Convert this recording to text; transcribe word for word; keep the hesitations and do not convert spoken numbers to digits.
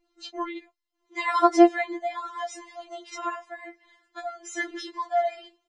for you. They're all different and they all have something unique to offer. Um, some people that I